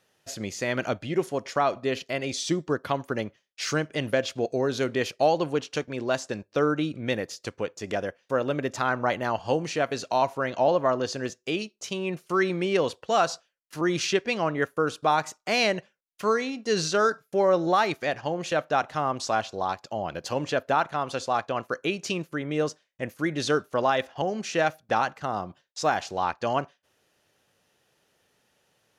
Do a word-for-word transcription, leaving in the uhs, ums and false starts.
sesame salmon, a beautiful trout dish, and a super comforting shrimp and vegetable orzo dish, all of which took me less than thirty minutes to put together. For a limited time right now, Home Chef is offering all of our listeners eighteen free meals, plus free shipping on your first box, and free dessert for life at homechef.com slash locked on. That's homechef.com slash locked on for eighteen free meals and free dessert for life. Homechef.com slash locked on.